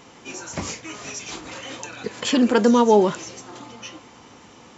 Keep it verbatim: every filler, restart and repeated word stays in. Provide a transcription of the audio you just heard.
фильм про домового.